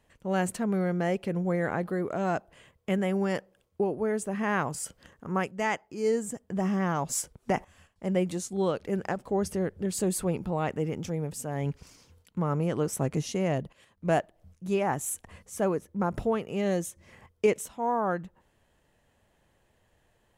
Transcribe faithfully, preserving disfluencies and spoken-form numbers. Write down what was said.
the last time we were in Macon where I grew up, and they went, well, where's the house? I'm like, that is the house. That, and they just looked. And, of course, they're they're so sweet and polite. They didn't dream of saying, Mommy, it looks like a shed. But, yes. So it's my point is, it's hard